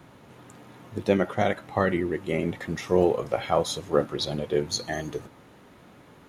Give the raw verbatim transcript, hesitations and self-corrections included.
The Democratic Party regained control of the House of Representatives and